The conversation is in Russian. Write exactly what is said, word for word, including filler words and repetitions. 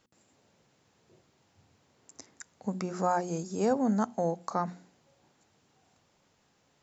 убивая еву на окко